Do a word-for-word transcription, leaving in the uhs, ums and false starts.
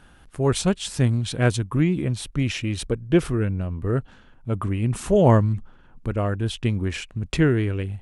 For such things as agree in species but differ in number, agree in form, but are distinguished materially.